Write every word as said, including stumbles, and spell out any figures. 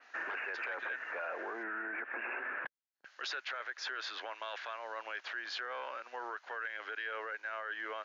Merced traffic, uh, where's your position? Merced traffic, Cirrus is one mile final, runway three zero, and we're recording a video right now. Are you on